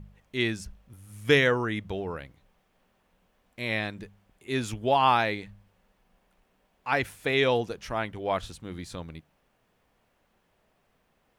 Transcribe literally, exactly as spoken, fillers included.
is very boring and is why I failed at trying to watch this movie so many